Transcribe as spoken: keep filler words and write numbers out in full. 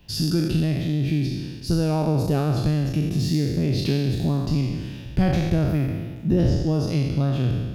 some good connection issues so that all those Dallas fans get to see your face during this quarantine. Patrick Duffy, this was a pleasure.